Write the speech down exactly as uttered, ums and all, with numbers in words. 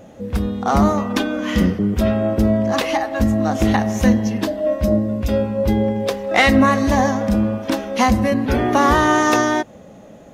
Oh, the heavens must have sent you, and my love has been fine.